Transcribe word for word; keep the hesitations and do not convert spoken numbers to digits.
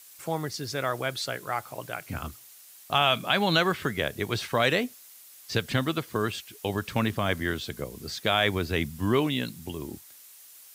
performances at our website, rock hall dot com. Um, I will never forget. It was Friday, September the first, over twenty-five years ago. The sky was a brilliant blue.